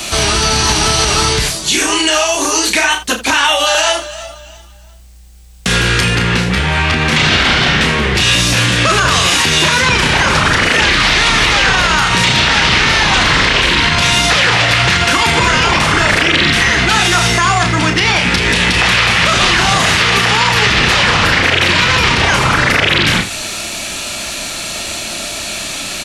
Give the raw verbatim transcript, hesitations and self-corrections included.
You know who's got the power? Not enough power from within.